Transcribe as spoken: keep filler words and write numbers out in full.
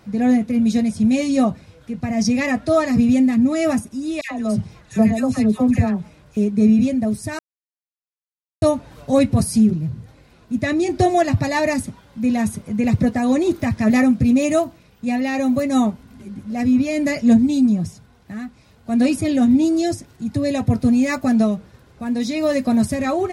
del orden de tres millones y medio, que para llegar a todas las viviendas nuevas y a los, los relojes de compra eh, de vivienda usada, hoy posible. Y también tomo las palabras de las, de las protagonistas que hablaron primero y hablaron, bueno, la vivienda, los niños. ¿Ah? Cuando dicen los niños, y tuve la oportunidad cuando, cuando llego de conocer a una